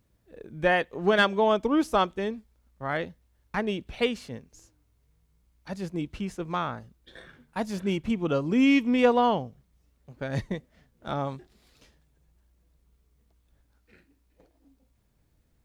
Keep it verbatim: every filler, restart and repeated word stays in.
that when I'm going through something, right, I need patience. I just need peace of mind. I just need people to leave me alone, okay? um,